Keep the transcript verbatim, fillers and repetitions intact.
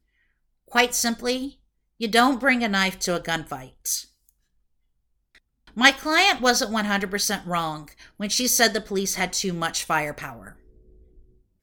Quite simply, you don't bring a knife to a gunfight. My client wasn't one hundred percent wrong when she said the police had too much firepower.